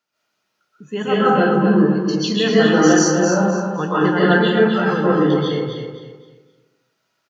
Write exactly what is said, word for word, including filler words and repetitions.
Vera Babou est titulaire d'un master en littérature sur le Québec.